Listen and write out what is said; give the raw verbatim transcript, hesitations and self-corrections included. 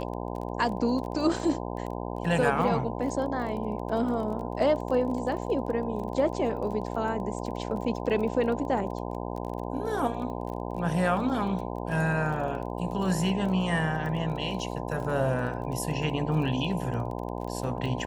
adulto sobre algum personagem. Uhum. É, foi um desafio pra mim. Já tinha ouvido falar desse tipo de fanfic? Pra mim foi novidade. Não, na real não. Uh, inclusive a minha, a minha médica tava me sugerindo um livro sobre, tipo,